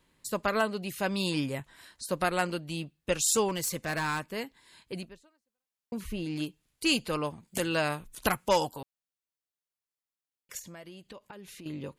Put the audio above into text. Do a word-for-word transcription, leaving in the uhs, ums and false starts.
Sto parlando di famiglia, sto parlando di persone separate e di persone con figli. Titolo del tra poco. Ex marito al figlio.